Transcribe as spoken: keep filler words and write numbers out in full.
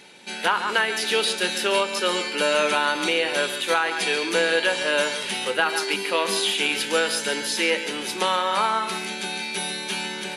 That night's just a total blur. I may have tried to murder her, but that's because she's worse than Satan's ma.